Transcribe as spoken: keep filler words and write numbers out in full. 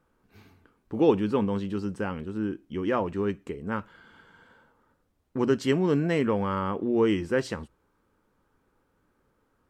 不过我觉得这种东西就是这样，就是有要我就会给。那我的节目的内容啊，我也在想，